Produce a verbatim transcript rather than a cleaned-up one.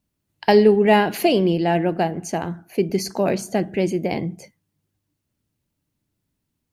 Allura fejn hi l-arroganza fid-diskors tal-President?